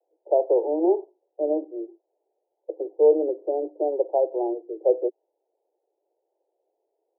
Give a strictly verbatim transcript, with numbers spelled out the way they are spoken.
Cacouna Energy, a consortium of TransCanada Pipelines in touch with